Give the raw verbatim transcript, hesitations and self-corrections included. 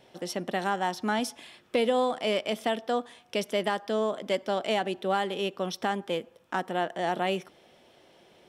desempregadas máis, pero eh, é certo que este dato de to é habitual e constante a, a raíz